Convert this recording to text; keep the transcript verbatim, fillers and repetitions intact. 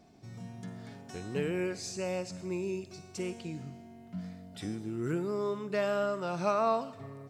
The nurse asked me to take you to the room down the hall.